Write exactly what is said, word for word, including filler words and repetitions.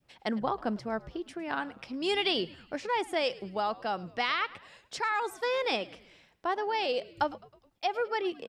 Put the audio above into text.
And welcome to our Patreon community, or should I say welcome back, Charles Vanek. By the way, of everybody